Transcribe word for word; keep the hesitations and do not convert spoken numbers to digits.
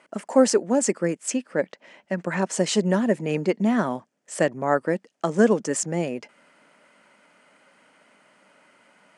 "Of course it was a great secret, and perhaps I should not have named it now," said Margaret, a little dismayed.